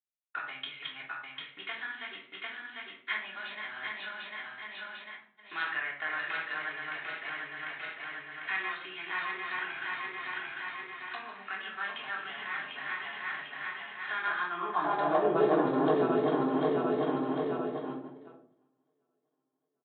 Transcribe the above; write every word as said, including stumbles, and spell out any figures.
画面消しね、画面消し。三田さん先、三田さん先。種をしな、種をしな、種をしな。Margaret, Margaret, hän on siihen, hän, hän, hän. Onko muka niin vaikea mitään? Sanahan on luvannut olla.